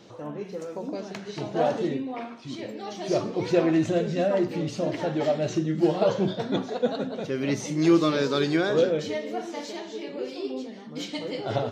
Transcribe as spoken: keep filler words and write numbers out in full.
Pourquoi c'est une descendance de huit mois? Tu as observé les Indiens et puis ils sont en train de ramasser du bois. Tu avais les signaux dans, le, dans les nuages? Ouais, ouais. Je viens de voir sa charge héroïque.